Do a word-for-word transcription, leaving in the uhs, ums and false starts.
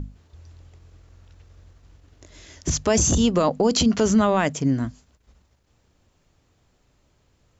спасибо очень познавательно